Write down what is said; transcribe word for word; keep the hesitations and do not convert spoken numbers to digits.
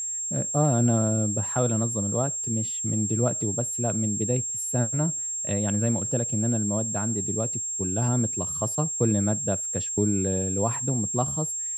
اه انا بحاول انظم الوقت، مش من دلوقتي وبس، لا من بداية السنة. آه، يعني زي ما قلت لك ان انا المواد عندي دلوقتي كلها متلخصة، كل مادة في كشكول آه، لوحده متلخص.